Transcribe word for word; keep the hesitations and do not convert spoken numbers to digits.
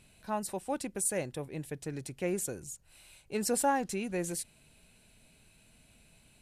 accounts for forty percent of infertility cases. In society, there's a